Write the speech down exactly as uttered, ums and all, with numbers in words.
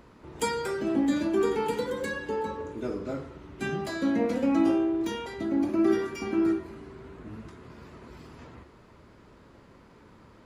Gato, tak?